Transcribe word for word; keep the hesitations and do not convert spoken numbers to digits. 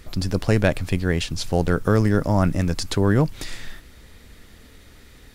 into the playback configurations folder earlier on in the tutorial.